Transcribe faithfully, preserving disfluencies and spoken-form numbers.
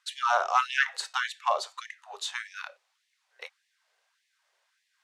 So I, I liked those parts of God of War two that